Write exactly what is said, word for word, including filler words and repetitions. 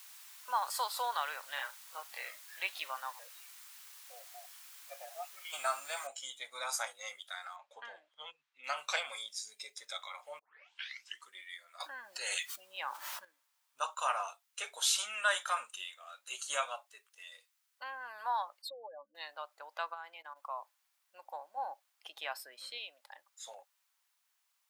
まあそうそうなるよね。だって歴は長い。だから本当に何でも聞いてくださいねみたいなことを、うん、何回も言い続けてたから本当に聞いてくれるようになって、うんいいやんうん、だから結構信頼関係が出来上がってて、うんまあそうやね。だってお互いになんか向こうも聞きやすいしみたいな。そう